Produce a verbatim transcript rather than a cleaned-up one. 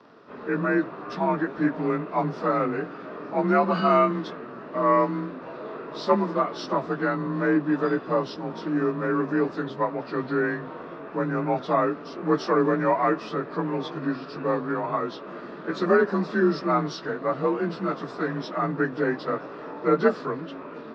It may target people in unfairly. On the other hand, um, some of that stuff, again, may be very personal to you and may reveal things about what you're doing when you're not out, well, sorry, when you're out, so criminals could use it to burgle your house. It's a very confused landscape, that whole Internet of Things and big data. They're different,